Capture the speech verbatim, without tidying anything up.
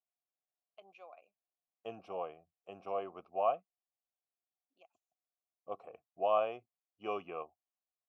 Enjoy. Enjoy. Enjoy with Y? Yes. Okay. Y, yo-yo.